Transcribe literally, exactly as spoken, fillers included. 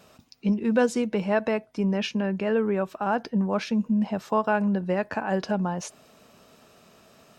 In Übersee beherbergt die National Gallery of Art in Washington hervorragende Werke alter Meister.